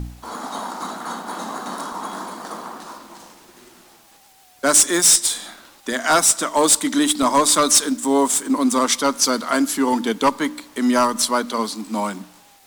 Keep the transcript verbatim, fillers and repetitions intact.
Das ist der erste ausgeglichene Haushaltsentwurf in unserer Stadt seit Einführung der Doppik im Jahre zweitausendneun.